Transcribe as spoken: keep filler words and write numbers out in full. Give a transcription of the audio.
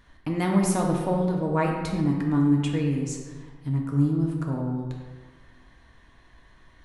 And then we saw the fold of a white tunic among the trees and a gleam of gold.